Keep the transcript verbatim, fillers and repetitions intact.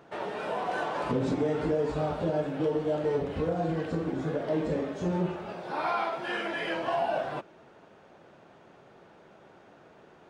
Once again, today's half-time building number Verizon tickets for the eight eight two.